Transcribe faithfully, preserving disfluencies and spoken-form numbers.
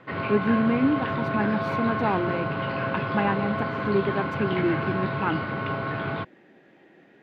Rydw i'n mynd achos mae noson Nadolig ac mae angen dathlu gyda'r teulu cyn y plant.